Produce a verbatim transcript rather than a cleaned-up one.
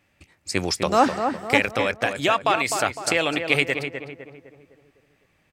sivusto no, no, kertoo, että Japanissa siellä on nyt kehitetty